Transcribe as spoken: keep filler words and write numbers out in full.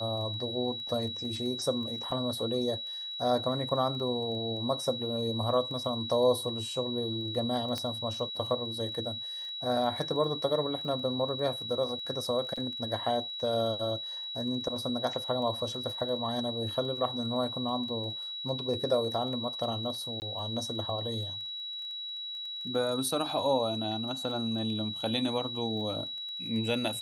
ضغوط يت يكسب يتحمل مسؤولية، آآ كمان يكون عنده مكسب لمهارات مثلًا التواصل، الشغل الجماعي مثلًا في مشروع التخرُّج زي كده. آآ حتّة برضه التجارب اللي إحنا بنمُر بيها في الدراسة كده سواء كانت نجاحات آآ إن أنت مثلًا نجحت في حاجة أو فشلت في حاجة معيّنة، بيخلّي الواحد إن هو يكون عنده نضج كده ويتعلّم أكتر عن نَفْسه وعن الناس اللي حواليه يعني. ب بصراحة آه، أنا يعني مثلًا اللي مخلّيني برضه مزنّق